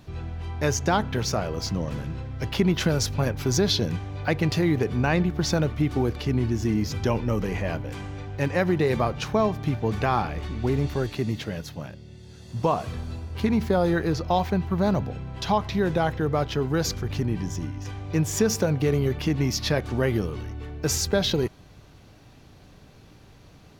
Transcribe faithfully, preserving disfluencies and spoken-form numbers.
As Doctor Silas Norman, a kidney transplant physician, I can tell you that ninety percent of people with kidney disease don't know they have it. And every day about twelve people die waiting for a kidney transplant. But kidney failure is often preventable. Talk to your doctor about your risk for kidney disease. Insist on getting your kidneys checked regularly, especially